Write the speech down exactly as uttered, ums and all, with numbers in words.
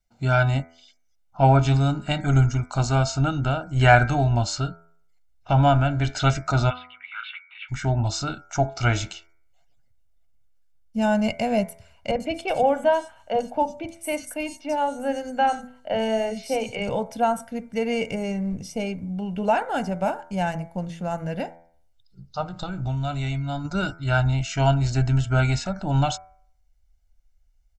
Yani havacılığın en ölümcül kazasının da yerde olması, tamamen bir trafik kazası gibi gerçekleşmiş olması çok trajik. Yani evet. E, peki orada e, kokpit ses kayıt cihazlarından e, şey e, o transkriptleri e, şey buldular mı acaba? Yani konuşulanları. Tabii tabii bunlar yayınlandı. Yani şu an izlediğimiz belgeselde onlar